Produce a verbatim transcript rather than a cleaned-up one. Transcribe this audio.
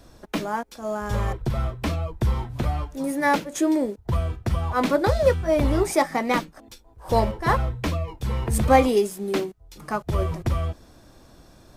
плакала. Не знаю почему. А потом мне появился хомяк Хомка с болезнью какой-то.